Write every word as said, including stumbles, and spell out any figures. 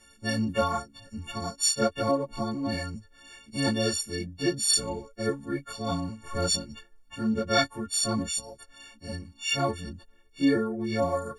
and dark and hot stepped out upon land, and as they did so, every clown present turned a backward somersault, and shouted, "Here we are